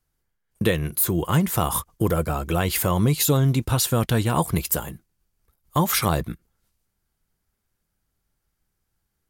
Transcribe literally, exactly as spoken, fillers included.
Denn zu einfach oder gar gleichförmig sollen die Passwörter ja auch nicht sein. Aufschreiben.